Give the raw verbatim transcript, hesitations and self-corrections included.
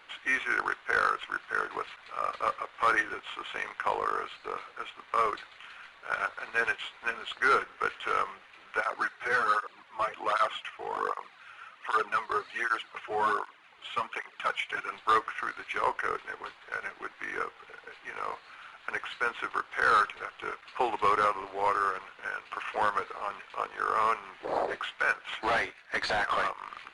It's easy to repair. It's repaired with uh, a, a putty that's the same color as the as the boat, uh, and then it's then it's good. But um, that repair might last for um, for a number of years before something touched it and broke through the gel coat, and it would and it would be a you know an expensive repair to have to pull the boat out of the water and, and perform it on on your own expense. Right. Exactly. Um,